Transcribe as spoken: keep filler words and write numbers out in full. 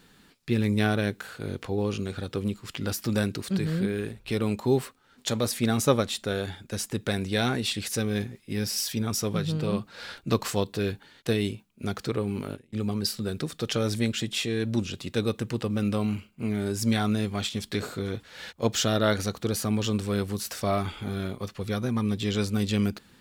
pielęgniarek, położnych, ratowników, czy dla studentów mhm. tych kierunków. Trzeba sfinansować te, te stypendia, jeśli chcemy je sfinansować mhm. do, do kwoty tej, na którą ilu mamy studentów, to trzeba zwiększyć budżet i tego typu to będą zmiany właśnie w tych obszarach, za które samorząd województwa odpowiada. Mam nadzieję, że znajdziemy